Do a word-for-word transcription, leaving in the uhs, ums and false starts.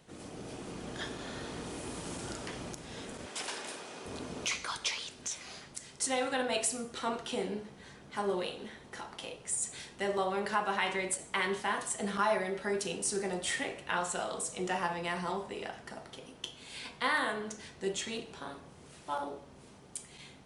Trick or treat. Today we're going to make some pumpkin Halloween cupcakes. They're lower in carbohydrates and fats and higher in protein, so we're going to trick ourselves into having a healthier cupcake. And the treat part, well,